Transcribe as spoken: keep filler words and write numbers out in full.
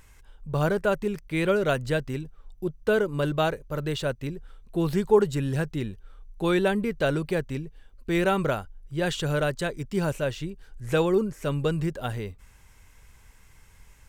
भारतातील केरळ राज्यातील उत्तर मलबार प्रदेशातील कोझिकोड जिल्ह्यातील कोयलांडी तालुक्यातील पेरांब्रा या शहराच्या इतिहासाशी जवळून संबंधित आहे.